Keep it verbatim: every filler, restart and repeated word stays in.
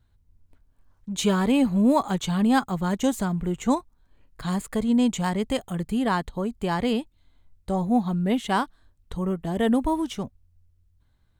જ્યારે હું અજાણ્યા અવાજો સાંભળું છું, ખાસ કરીને જ્યારે તે અડધી રાત હોય ત્યારે, તો હું હંમેશાં થોડો ડર અનુભવું છું.